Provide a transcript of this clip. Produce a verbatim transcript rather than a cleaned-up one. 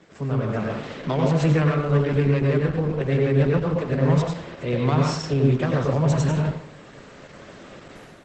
fundamental. Vamos a seguir hablando de ello de inmediato, de inmediato porque tenemos eh, más invitados. Vamos a estar